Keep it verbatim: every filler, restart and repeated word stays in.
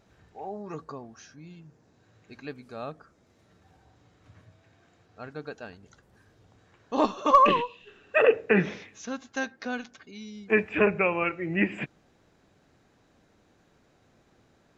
ოუ რა გაუშვი ეკლები გაქვს არ გაგატაინე სათთა კარტყი ეჩა დამარტი მის